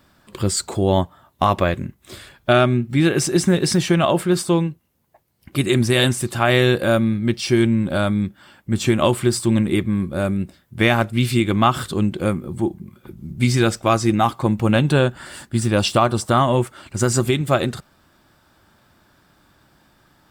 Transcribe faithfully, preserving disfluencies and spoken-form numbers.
WordPress-Core arbeiten. Ähm, wie gesagt, es ist eine, ist eine schöne Auflistung, geht eben sehr ins Detail ähm, mit schönen ähm, mit schönen Auflistungen eben, ähm, wer hat wie viel gemacht und ähm, wo, wie sieht das quasi nach Komponente, wie sieht der Status da auf. Das heißt auf jeden Fall interessant.